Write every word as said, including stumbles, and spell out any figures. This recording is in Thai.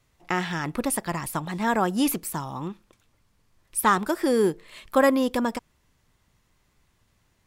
อาหารพุทธศักราชสองพันห้าร้อยยี่สิบสอง สามก็คือกรณีกรรมการ